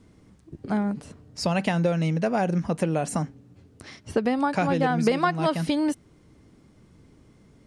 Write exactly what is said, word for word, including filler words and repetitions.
Evet. Sonra kendi örneğimi de verdim hatırlarsan. İşte benim aklıma gel benim aklıma film